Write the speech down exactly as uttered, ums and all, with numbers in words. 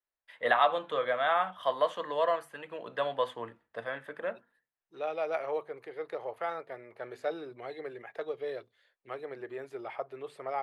العبوا انتوا يا جماعه، خلصوا اللي ورا مستنيكم قدامه باصولي. انت فاهم الفكره؟ لا لا لا، هو كان ك- غير كده، هو فعلا كان كان مثال المهاجم اللي محتاجه الريال، المهاجم اللي بينزل لحد نص ملعب